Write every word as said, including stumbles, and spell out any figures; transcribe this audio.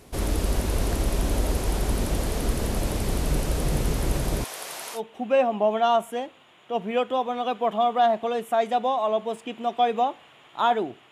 তো খুবেই সম্ভাৱনা আছে। তো ভিডিঅ'টো আপোনালোকে প্ৰথমৰ পৰা শেষলৈ চাই যাব, অলপো স্কিপ নকৰিব। আৰু